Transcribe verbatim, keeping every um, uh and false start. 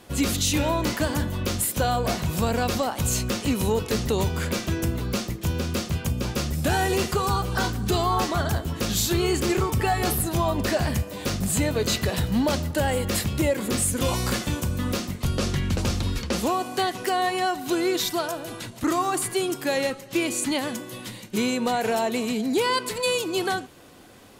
Девчонка стала воровать, и вот итог. Далеко от дома, жизнь ругая звонко, девочка мотает первый срок. Вот такая вышла простенькая песня, и морали нет в ней ни на...